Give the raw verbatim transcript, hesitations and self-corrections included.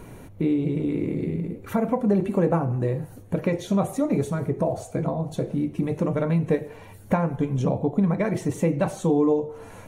e fare proprio delle piccole bande, perché ci sono azioni che sono anche toste, no? Cioè ti, ti mettono veramente tanto in gioco, quindi magari se sei da solo